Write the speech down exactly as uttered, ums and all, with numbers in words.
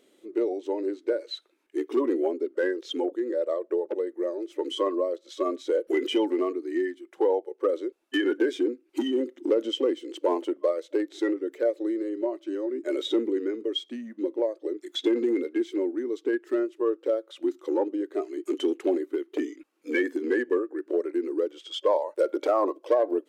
bills on his desk, including one that bans smoking at outdoor playgrounds from sunrise to sunset when children under the age of twelve are present. In addition, he inked legislation sponsored by State Senator Kathleen A. Marchione and Assembly Member Steve McLaughlin, extending an additional real estate transfer tax with Columbia County until twenty fifteen. Nathan Mayberg reported in the Register-Star that the town of Cloudrick